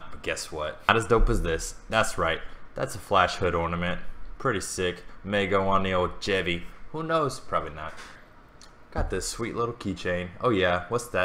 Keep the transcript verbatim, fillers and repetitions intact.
But guess what? Not as dope as this. That's right. That's a flash hood ornament. Pretty sick. May go on the old Chevy. Who knows? Probably not. Got this sweet little keychain. Oh yeah, what's that?